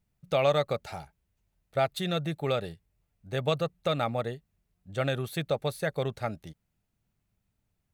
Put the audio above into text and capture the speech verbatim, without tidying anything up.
ତଳର କଥା, ପ୍ରାଚୀ ନଦୀ କୂଳରେ, ଦେବଦତ୍ତ ନାମରେ, ଜଣେ ଋଷି ତପସ୍ୟା କରୁଥାନ୍ତି ।